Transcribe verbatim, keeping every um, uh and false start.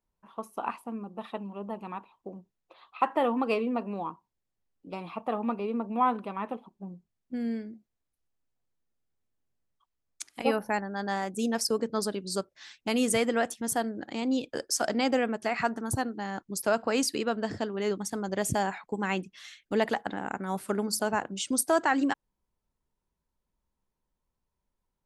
خاصة أحسن ما تدخّل ولادها جامعات حكومة، حتى لو هُم جايبين مجموع، يعني حتى لو هُم جايبين مجموع الجامعات الحكومة. إمم. أيوه بالضبط. فعلًا، أنا دي نفس وجهة نظري بالضبط، يعني زي دلوقتي مثلًا يعني ص نادر لمّا تلاقي حد مثلًا مستواه كويس ويبقى مدخّل ولاده مثلًا مدرسة حكومة عادي، يقول لك لأ أنا أنا هاوفّر لهم مستوى تع مش مستوى تعليم